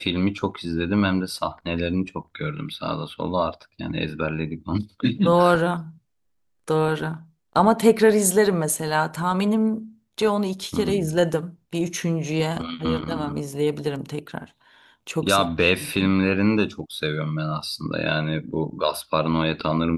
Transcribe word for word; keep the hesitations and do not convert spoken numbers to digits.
filmi çok izledim hem de sahnelerini çok gördüm sağda solda artık yani ezberledik onu. Doğru. Doğru. Ama tekrar izlerim mesela. Tahminimce onu iki kere Hmm. izledim. Bir üçüncüye hayır demem, Hmm. izleyebilirim tekrar. Çok Ya B sevdim. filmlerini de çok seviyorum ben aslında. Yani bu Gaspar Noé tanır